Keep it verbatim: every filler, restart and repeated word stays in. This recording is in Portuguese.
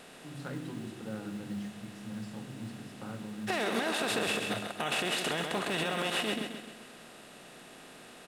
Não sai todos para a Netflix, né? Só alguns que eles pagam, né? É, mas eu achei estranho porque geralmente